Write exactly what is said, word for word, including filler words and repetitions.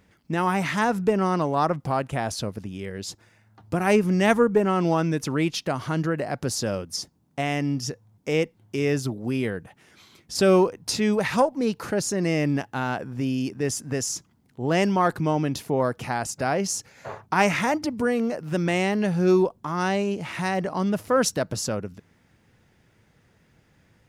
Now, I have been on a lot of podcasts over the years, but I've never been on one that's reached one hundred episodes, and it is weird. So to help me christen in uh, the this this landmark moment for Cast Dice, I had to bring the man who I had on the first episode of the